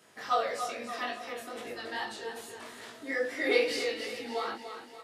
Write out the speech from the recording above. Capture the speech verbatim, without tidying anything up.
colors, so you can kind of pick something that matches your creation if you want.